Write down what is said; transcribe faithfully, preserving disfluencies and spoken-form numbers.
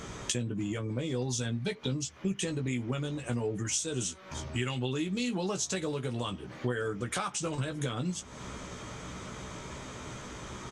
tend to be young males, and victims, who tend to be women and older citizens. You don't believe me? Well, let's take a look at London, where the cops don't have guns.